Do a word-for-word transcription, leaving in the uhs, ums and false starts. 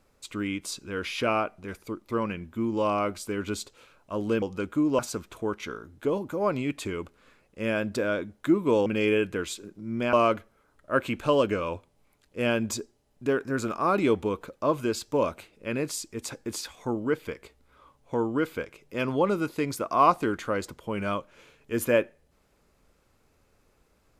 streets. They're shot. They're th- thrown in gulags. They're just a limb. The gulags of torture. Go go on YouTube and uh, Google eliminated. There's Gulag Archipelago, and there there's an audiobook of this book, and it's it's it's horrific, horrific. And one of the things the author tries to point out is that